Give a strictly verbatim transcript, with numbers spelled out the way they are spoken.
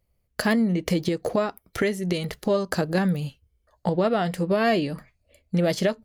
kandi niriteegyekwa President Paul Kagame, obu abantu baayo nibakira